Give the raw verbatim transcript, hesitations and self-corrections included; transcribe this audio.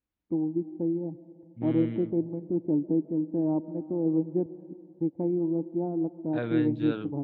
To भी सही है। और हम्म। एंटरटेनमेंट तो चलता ही चलता है। आपने तो एवेंजर देखा ही होगा, क्या लगता है आपको एवेंजर एवेंजर के बारे